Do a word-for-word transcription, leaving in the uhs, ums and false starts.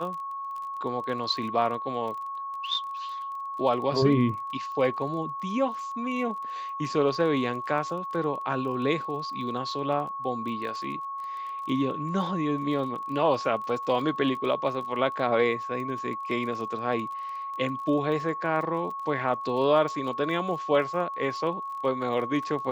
como que nos silbaron como o algo así. Uy. Y fue como, Dios mío. Y solo se veían casas, pero a lo lejos y una sola bombilla así. Y yo, no, Dios mío, no, no, o sea, pues toda mi película pasó por la cabeza y no sé qué, y nosotros ahí, empuje ese carro, pues a todo dar, si no teníamos fuerza, eso, pues mejor dicho, fue